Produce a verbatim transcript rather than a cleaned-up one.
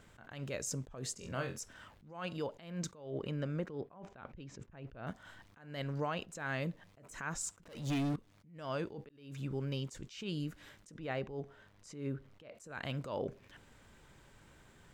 and get some post-it notes. Write your end goal in the middle of that piece of paper, and then write down a task that you know or believe you will need to achieve to be able to get to that end goal.